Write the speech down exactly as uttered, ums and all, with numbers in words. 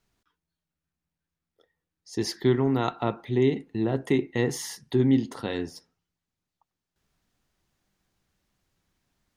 C'est ce que l'on a appelé l'A T S deux mille treize.